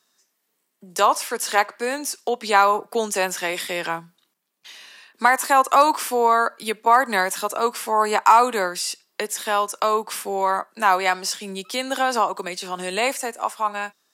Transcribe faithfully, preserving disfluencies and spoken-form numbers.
dat vertrekpunt op jouw content reageren. Maar het geldt ook voor je partner, het geldt ook voor je ouders. Het geldt ook voor, nou ja, misschien je kinderen, zal ook een beetje van hun leeftijd afhangen.